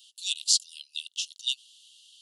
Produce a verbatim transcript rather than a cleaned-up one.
Good, exclaimed Ned, chuckling.